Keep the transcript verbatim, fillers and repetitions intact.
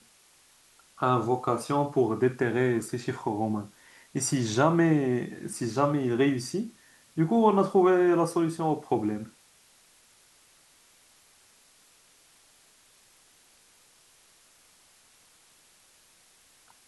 Invocation pour déterrer ces chiffres romains. Et si jamais, si jamais il réussit, du coup, on a trouvé la solution au problème.